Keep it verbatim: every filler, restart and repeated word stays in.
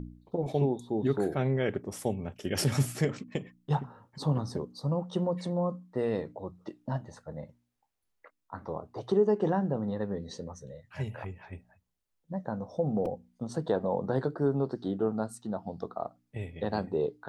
そうそうそうそう。よく考えるとそんな気がしますよね。いや、そうなんですよ。その気持ちもあって、こう、なんですかね。あとは、できるだけランダムに選ぶようにしてますね。はいはいはい。なんかあの本も、さっきあの大学の時いろんな好きな本とか選んで